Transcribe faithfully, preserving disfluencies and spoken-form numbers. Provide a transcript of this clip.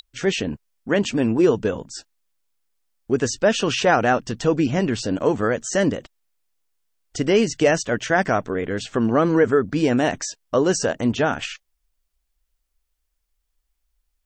Nutrition, Wrenchman Wheel Builds. With a special shout out to Toby Henderson over at Send It. Today's guests are track operators from Rum River B M X, Alyssa and Josh.